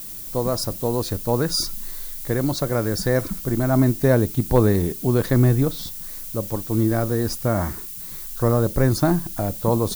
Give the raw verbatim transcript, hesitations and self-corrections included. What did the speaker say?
todas, a todos y a todes. Queremos agradecer primeramente al equipo de U D G Medios la oportunidad de esta rueda de prensa, a todos los